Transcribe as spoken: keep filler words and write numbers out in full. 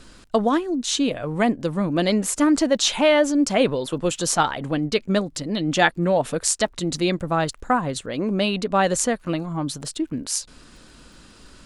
A wild cheer rent the room, and instanter the chairs and tables were pushed aside when Dick Milton and Jack Norfolk stepped into the improvised prize ring made by the circling arms of the students.